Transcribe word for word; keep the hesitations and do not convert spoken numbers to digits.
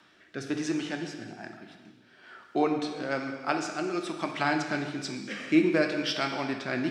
dass wir diese Mechanismen einrichten. Und ähm, alles andere zur Compliance kann ich Ihnen zum gegenwärtigen Stand en Detail nicht